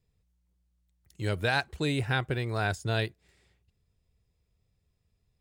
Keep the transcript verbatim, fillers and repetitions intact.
You have that plea happening last night.